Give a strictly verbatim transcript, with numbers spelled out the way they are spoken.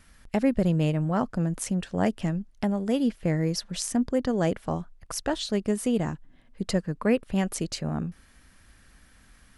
Everybody made him welcome and seemed to like him, and the lady fairies were simply delightful, especially Gazeta, who took a great fancy to him.